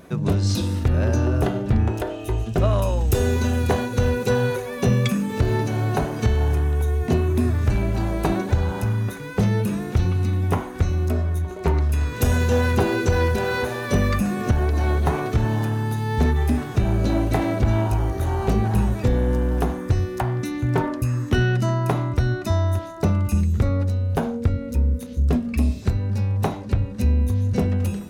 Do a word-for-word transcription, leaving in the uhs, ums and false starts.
It was fair. Oh.